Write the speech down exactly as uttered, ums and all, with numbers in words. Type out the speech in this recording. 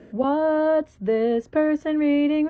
What's this person reading?